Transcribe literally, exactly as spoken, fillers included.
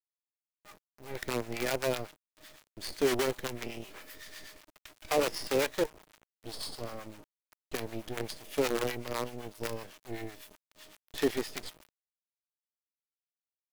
working on the other, I'm still working on the other circuit, just um, going to be doing some further emailing with, the, with two fifty-six